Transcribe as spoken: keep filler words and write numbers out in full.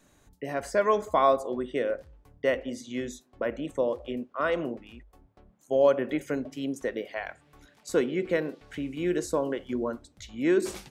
they have several files over here that is used by default in iMovie for the different themes that they have. So you can preview the song that you want to use,